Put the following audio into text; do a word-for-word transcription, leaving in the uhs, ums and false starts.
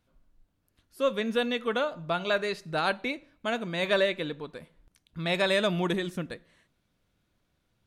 So winds అన్నీ కూడా బంగ్లాదేశ్ దాటి మనకు మేఘాలయకి వెళ్ళిపోతాయి. మేఘాలయలో మూడు హిల్స్ ఉంటాయి.